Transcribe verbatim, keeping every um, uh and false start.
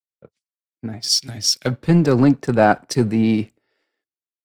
Nice, nice. I've pinned a link to that to the